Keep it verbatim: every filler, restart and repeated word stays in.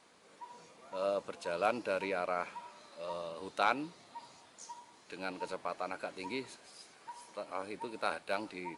e, berjalan dari arah e, hutan dengan kecepatan agak tinggi. Setelah itu kita hadang di